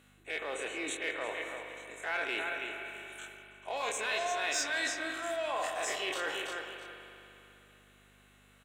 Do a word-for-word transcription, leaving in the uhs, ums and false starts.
Pickles, a huge pickle. It's gotta be. Oh, it's nice, it's nice. Nice, good roll. That's a keeper.